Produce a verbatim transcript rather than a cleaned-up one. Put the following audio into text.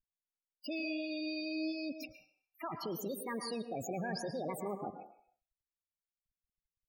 Hit! Fartygsvisslan slutar så det hörs i hela Småtorp.